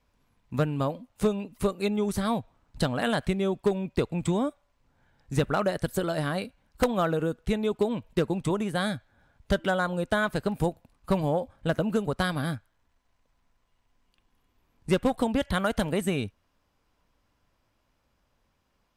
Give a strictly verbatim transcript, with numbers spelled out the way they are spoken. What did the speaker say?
Vân Mộng, Phương Phượng Yên Nhu sao? Chẳng lẽ là Thiên Yêu Cung tiểu công chúa? Diệp lão đệ thật sự lợi hại, không ngờ là được Thiên Yêu Cung tiểu công chúa đi ra, thật là làm người ta phải khâm phục, không hổ là tấm gương của ta mà. Diệp Phúc không biết hắn nói thầm cái gì.